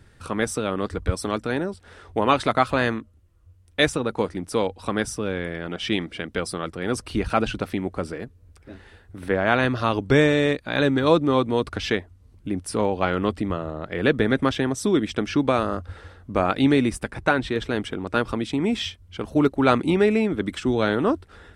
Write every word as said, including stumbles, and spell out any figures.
חמש עשרה רעיונות לפרסונל טריינרס. הוא אמר שלקח להם עשר דקות למצוא חמש עשרה אנשים שהם פרסונל טריינרס, כי אחד השותפים הוא כזה, כן. והיה להם הרבה, היה להם מאוד מאוד מאוד קשה למצוא רעיונות עם האלה. באמת מה שהם עשו, הם השתמשו ב... באימייליסט הקטן שיש להם של מאתיים וחמישים איש, שלחו לכולם אימיילים וביקשו רעיונות,